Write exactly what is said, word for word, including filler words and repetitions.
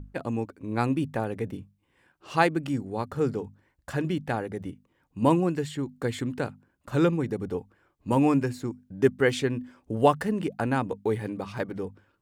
ꯑꯃꯨꯛ ꯉꯥꯡꯕꯤ ꯇꯥꯔꯒꯗꯤ ꯍꯥꯏꯕꯒꯤ ꯋꯥꯈꯜꯗꯣ ꯈꯟꯕꯤ ꯇꯥꯔꯒꯗꯤ ꯃꯉꯣꯟꯗꯁꯨ ꯀꯩꯁꯨꯝꯇ ꯈꯜꯂꯝꯃꯣꯏꯗꯕꯗꯣ ꯃꯉꯣꯟꯗꯁꯨ ꯗꯤꯄ꯭ꯔꯦꯁꯟ ꯋꯥꯈꯟꯒꯤ ꯑꯅꯥꯕ ꯑꯣꯏꯍꯟꯕ ꯍꯥꯏꯕꯗꯣ